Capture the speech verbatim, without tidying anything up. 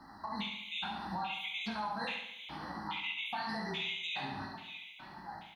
Qualification of it. Find the